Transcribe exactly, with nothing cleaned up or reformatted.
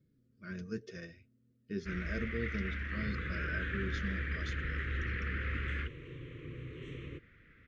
Mailite is an edible that is prized by Aboriginal Australia.